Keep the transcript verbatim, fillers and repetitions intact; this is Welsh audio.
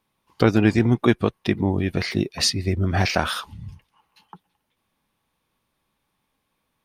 Doeddwn i ddim yn gwybod dim mwy, felly es i ddim ymhellach.